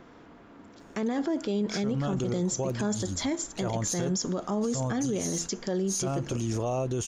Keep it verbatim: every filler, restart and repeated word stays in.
I never gained any confidence because the tests and exams were always unrealistically difficult.